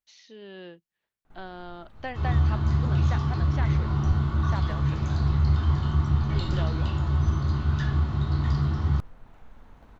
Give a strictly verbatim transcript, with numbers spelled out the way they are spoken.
是，呃，但是但是它不能下，它能下水吗？下不了水，游不了泳。